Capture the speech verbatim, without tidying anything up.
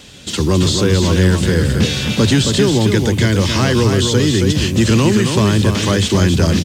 to run a sale on airfare, but you still won't get the kind of high roller savings you can only find at Priceline dot com.